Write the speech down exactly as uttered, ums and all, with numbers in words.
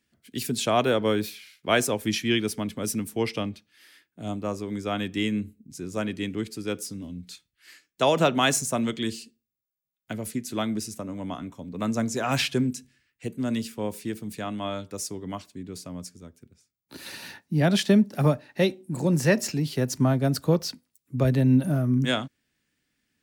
Ich finde es schade, aber ich weiß auch, wie schwierig das manchmal ist in einem Vorstand, ähm, da so irgendwie seine Ideen, seine Ideen durchzusetzen. Und dauert halt meistens dann wirklich einfach viel zu lang, bis es dann irgendwann mal ankommt. Und dann sagen sie, ah, stimmt, hätten wir nicht vor vier, fünf Jahren mal das so gemacht, wie du es damals gesagt hättest. Ja, das stimmt. Aber hey, grundsätzlich jetzt mal ganz kurz bei den, ähm, ja.